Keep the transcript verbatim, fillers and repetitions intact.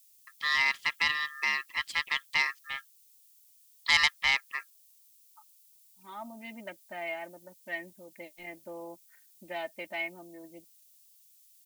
हाँ मुझे भी लगता है यार, मतलब फ्रेंड्स होते हैं तो जाते टाइम हम म्यूजिक